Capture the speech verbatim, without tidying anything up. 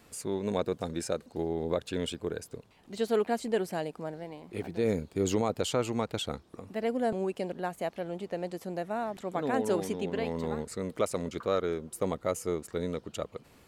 sunt numai tot am visat cu vaccinul și cu restul. Deci o să lucrați și de Rusalii, cum ar veni? Evident, e o jumătate așa, jumătate așa. De regulă, în weekendurile astea prelungite, mergeți undeva, într-o vacanță, nu, o city break, nu, ceva? Nu, sunt clasa muncitoare, stăm acasă, slănină cu ceapă.